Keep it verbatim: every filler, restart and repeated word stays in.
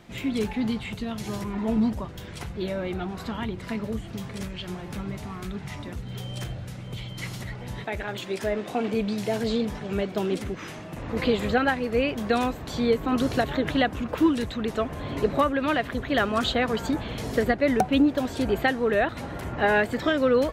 Il n'y a que des tuteurs genre en bambou quoi. Et, euh, et ma Monstera elle est très grosse donc euh, j'aimerais bien mettre un autre tuteur. Pas grave, je vais quand même prendre des billes d'argile pour mettre dans mes pots. Ok, je viens d'arriver dans ce qui est sans doute la friperie la plus cool de tous les temps et probablement la friperie la moins chère aussi. Ça s'appelle le pénitencier des sales voleurs. Euh, c'est trop rigolo,